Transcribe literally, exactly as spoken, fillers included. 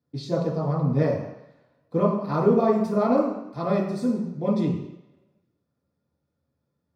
시작했다고 하는데, 그럼 아르바이트라는 단어의 뜻은 뭔지